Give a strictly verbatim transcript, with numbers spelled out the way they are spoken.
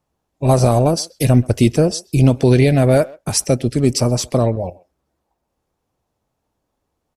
Les ales eren petites i no podrien haver estat utilitzades per al vol.